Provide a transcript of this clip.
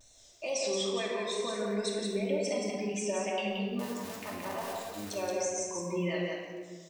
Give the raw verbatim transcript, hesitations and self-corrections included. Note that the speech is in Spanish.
Esos juegos fueron los primeros en utilizar enigmas encantados y llaves escondidas.